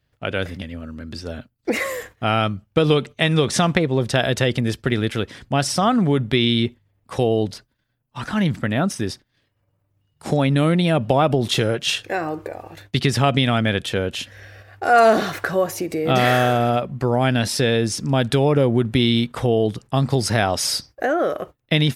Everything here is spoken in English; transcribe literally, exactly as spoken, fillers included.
I don't think anyone remembers that. um, but look, and look, some people have ta- are taken this pretty literally. My son would be called, I can't even pronounce this, Koinonia Bible Church. Oh, God. Because hubby and I met at church. Oh, of course you did. Uh, Bryna says, my daughter would be called Uncle's House. Oh. Any